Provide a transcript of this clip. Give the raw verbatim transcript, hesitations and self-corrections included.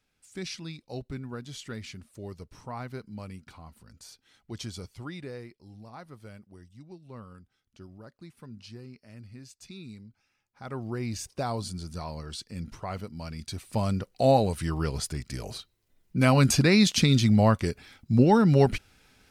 officially open registration for the Private Money Conference, which is a three-day live event where you will learn directly from Jay and his team how to raise thousands of dollars in private money to fund all of your real estate deals. Now, in today's changing market, more and more people